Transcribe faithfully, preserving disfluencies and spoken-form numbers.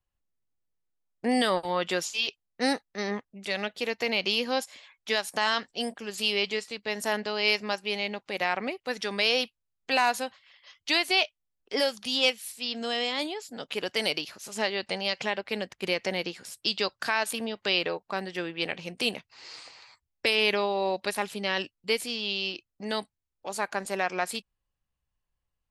No, yo sí, mm, mm, yo no quiero tener hijos. Yo hasta, inclusive, yo estoy pensando es más bien en operarme, pues yo me di plazo. Yo desde los diecinueve años no quiero tener hijos, o sea, yo tenía claro que no quería tener hijos y yo casi me opero cuando yo vivía en Argentina, pero pues al final decidí no, o sea, cancelar la cita